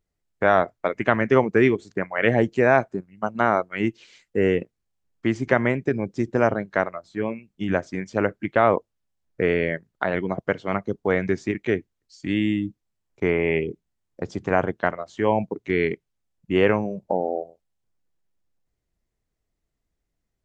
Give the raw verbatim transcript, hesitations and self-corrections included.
O sea, prácticamente como te digo, si te mueres ahí quedaste, no hay más nada, no hay, eh, físicamente no existe la reencarnación y la ciencia lo ha explicado. Eh, hay algunas personas que pueden decir que sí, que existe la reencarnación porque vieron o